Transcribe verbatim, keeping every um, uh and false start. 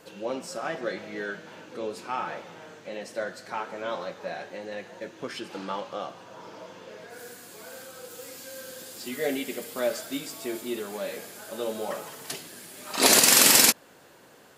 One side right here goes high, and it starts cocking out like that, and then it, it pushes the mount up. So you're going to need to compress these two either way, a little more.